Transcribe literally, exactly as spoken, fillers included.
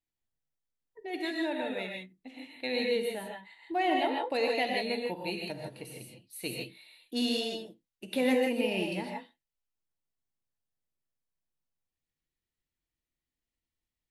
Ellos no lo ven. Qué belleza. Bueno, puede que alguien le copie y tanto que sí. Sí. ¿Y y qué edad tiene ella?